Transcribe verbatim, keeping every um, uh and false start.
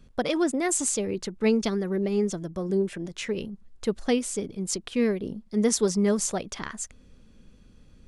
but it was necessary to bring down the remains of the balloon from the tree, to place it in security, and this was no slight task.